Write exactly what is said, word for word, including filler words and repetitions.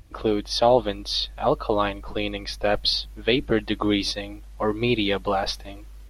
include solvents, alkaline cleaning steps, vapor degreasing, or media blasting.